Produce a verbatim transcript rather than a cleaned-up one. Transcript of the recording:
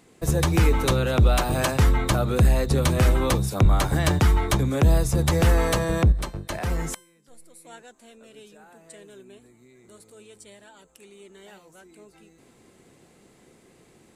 सकी तो रबा है, अब है जो है वो समा है, तुम रह सके। दोस्तों स्वागत है मेरे यूट्यूब चैनल में। दोस्तों ये चेहरा आपके लिए नया होगा क्योंकि